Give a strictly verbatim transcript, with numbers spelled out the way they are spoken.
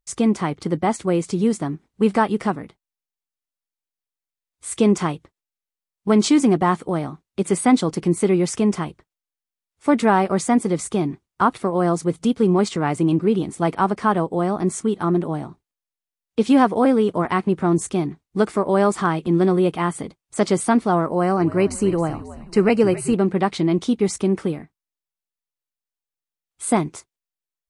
skin type to the best ways to use them, we've got you covered. Skin type. When choosing a bath oil, it's essential to consider your skin type. For dry or sensitive skin, opt for oils with deeply moisturizing ingredients like avocado oil and sweet almond oil. If you have oily or acne-prone skin, look for oils high in linoleic acid, such as sunflower oil and grapeseed oil, to regulate sebum production and keep your skin clear. Scent.